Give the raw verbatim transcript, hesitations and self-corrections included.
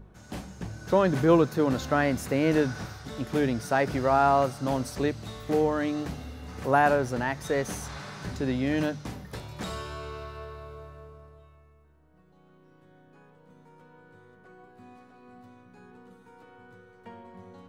Trying to build it to an Australian standard, including safety rails, non-slip flooring, ladders and access to the unit.